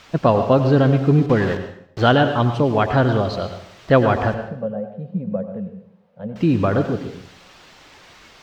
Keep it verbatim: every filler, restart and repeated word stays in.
हें पावोवपाक जर आमी कमी पडले जाल्यार आमचो वाठार जो आसा त्या वाठाराची भलायकी ही इबाडटली आनी ती इबाडत वतली.